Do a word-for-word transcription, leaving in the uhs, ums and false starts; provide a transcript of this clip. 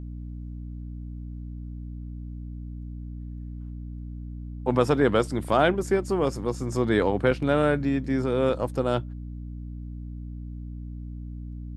Und was hat dir am besten gefallen bis jetzt so? Was, was sind so die europäischen Länder, die, die äh, auf deiner